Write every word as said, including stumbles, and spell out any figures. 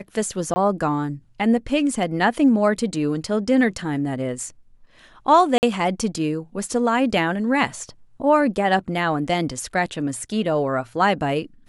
breakfast was all gone, and the pigs had nothing more to do until dinner time, that is. All they had to do was to lie down and rest, or get up now and then to scratch a mosquito or a fly bite,